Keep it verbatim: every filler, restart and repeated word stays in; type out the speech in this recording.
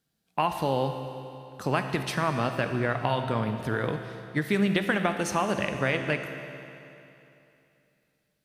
awful collective trauma that we are all going through, you're feeling different about this holiday, right? Like,